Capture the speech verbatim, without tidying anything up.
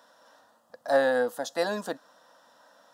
äh, verstellen für